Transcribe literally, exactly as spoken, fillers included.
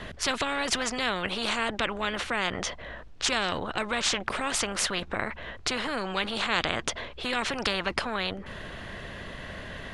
So far as was known, he had but one friend, Joe, a wretched crossing sweeper, to whom, when he had it, he often gave a coin.